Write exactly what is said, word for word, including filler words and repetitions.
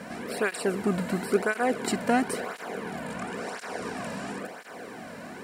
Все, сейчас буду тут загорать, читать.